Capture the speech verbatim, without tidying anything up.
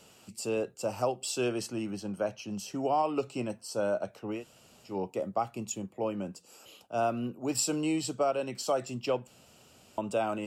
to, to help service leavers and veterans who are looking at uh, a career or getting back into employment, um, with some news about an exciting job on down in